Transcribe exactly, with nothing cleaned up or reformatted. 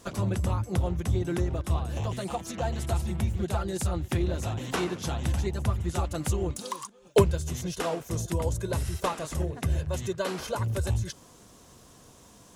Komm mit Markenron, wird jede Leber prall. Doch dein Kopf sieht ein, dass das wie Beef mit Daniels ein Fehler sei. Jede Chai steht auf Macht wie Satans Sohn. Und dass du's nicht drauf wirst, du ausgelacht wie Vaters Hohn. Was dir dann einen Schlag versetzt wie